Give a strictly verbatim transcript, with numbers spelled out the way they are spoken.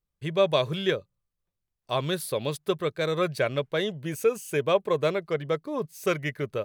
ହିବା ବାହୁଲ୍ୟ, ଆମେ ସମସ୍ତ ପ୍ରକାରର ଯାନ ପାଇଁ ବିଶେଷ ସେବା ପ୍ରଦାନ କରିବାକୁ ଉତ୍ସର୍ଗୀକୃତ।